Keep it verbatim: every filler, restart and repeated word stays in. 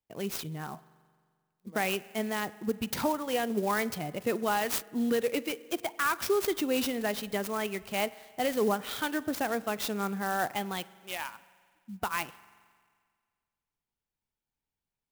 At least you know, right? And that would be totally unwarranted. If it was, liter- if it, if the actual situation is that she doesn't like your kid, that is a one hundred percent reflection on her, and like, yeah, bye.